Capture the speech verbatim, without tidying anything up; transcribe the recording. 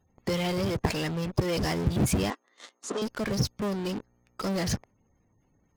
electorales del Parlamento de Galicia se corresponden con las